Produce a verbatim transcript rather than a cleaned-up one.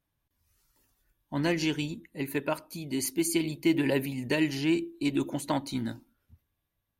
En Algérie, elle fait partie des spécialités de la ville d'Alger et de Constantine.